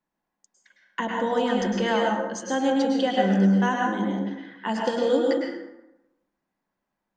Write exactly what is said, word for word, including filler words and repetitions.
A boy and a girl study together on the pavement as they look